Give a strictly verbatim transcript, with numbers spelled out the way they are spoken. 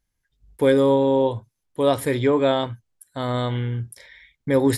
puedo, puedo hacer yoga. am, me